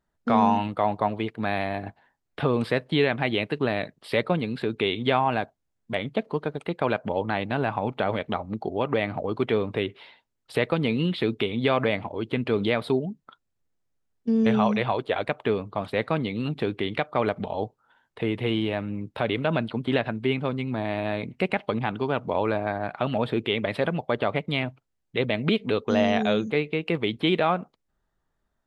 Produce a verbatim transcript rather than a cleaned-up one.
Ừ. còn còn còn việc mà thường sẽ chia ra làm hai dạng, tức là sẽ có những sự kiện do là bản chất của cái, cái câu lạc bộ này nó là hỗ trợ hoạt động của đoàn hội của trường, thì sẽ có những sự kiện do đoàn hội trên trường giao xuống để hỗ để Ừ. hỗ trợ cấp trường, còn sẽ có những sự kiện cấp câu lạc bộ. Thì thì ừm, thời điểm đó mình cũng chỉ là thành viên thôi, nhưng mà cái cách vận hành của câu lạc bộ là ở mỗi sự kiện bạn sẽ đóng một vai trò khác nhau để bạn biết được là ở Ừ. cái cái cái vị trí đó